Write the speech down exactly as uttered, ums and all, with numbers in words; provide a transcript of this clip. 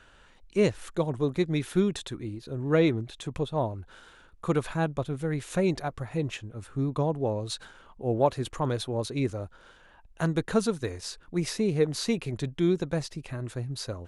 if God will give me food to eat and raiment to put on, could have had but a very faint apprehension of who God was, or what his promise was either, and because of this we see him seeking to do the best he can for himself.